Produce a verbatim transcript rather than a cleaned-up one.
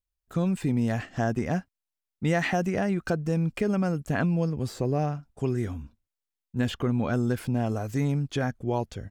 كن في مياه هادئة. مياه هادئة يقدم كلمة للتأمل والصلاة كل يوم. نشكر مؤلفنا العظيم جاك والتر